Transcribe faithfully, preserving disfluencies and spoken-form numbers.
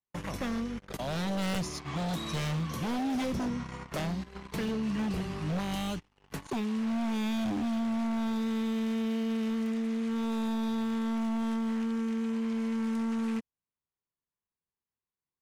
Kalas mata yang yabu tampil mati.